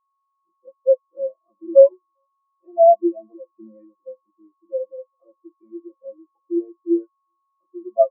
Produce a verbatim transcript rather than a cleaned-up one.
below, and uh, the envelope generated versus the populate here. I think about